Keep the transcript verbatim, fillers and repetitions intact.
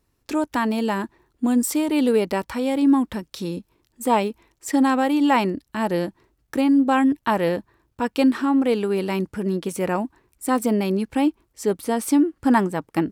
ट्र'टानेलआ मोनसे रेलवे दाथायारि मावथांखि, जाय सोनाबारि लाइन आरो क्रैनबार्न आरो पाकेनहम रेलवे लाइनफोरनि गेजेराव जाजेन्नायनिफ्राय जोबजासिम फोनांजाबगोन।